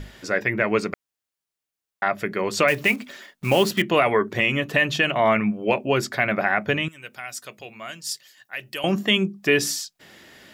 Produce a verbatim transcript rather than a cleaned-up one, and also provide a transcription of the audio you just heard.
I think that was about a half ago. So I think most people that were paying attention on what was kind of happening in the past couple months, I don't think this